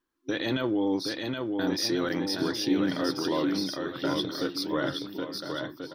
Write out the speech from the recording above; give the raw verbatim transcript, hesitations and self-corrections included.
The inner walls, the inner walls and ceilings were hewn or clogged with benefit square.